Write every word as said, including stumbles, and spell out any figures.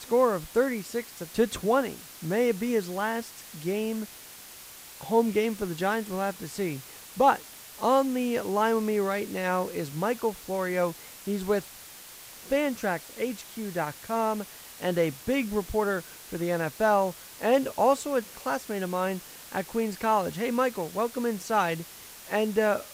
score of thirty-six to twenty. May it be his last game, home game for the Giants. We'll have to see. But on the line with me right now is Michael Florio. He's with Fantrax H Q dot com and a big reporter for the N F L, and also a classmate of mine at Queens College. Hey, Michael, welcome inside. And uh,